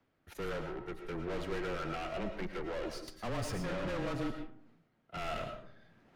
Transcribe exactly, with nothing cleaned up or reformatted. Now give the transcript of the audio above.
if there ever, if there was radar or not. I don't think there was. I want to say no. There wasn't. Uh,